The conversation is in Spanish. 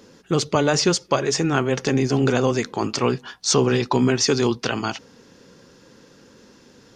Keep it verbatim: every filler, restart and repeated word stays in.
Los palacios parecen haber tenido un grado de control sobre el comercio de ultramar.